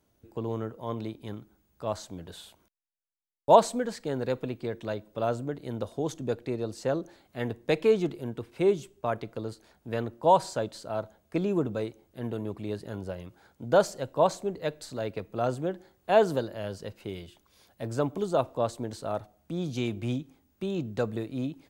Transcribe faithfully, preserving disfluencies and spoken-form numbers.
cloned only in cosmids. Cosmids can replicate like plasmid in the host bacterial cell and packaged into phage particles when cos sites are cleaved by endonuclease enzyme. Thus, a cosmid acts like a plasmid as well as a phage. Examples of cosmids are P J B, P W E,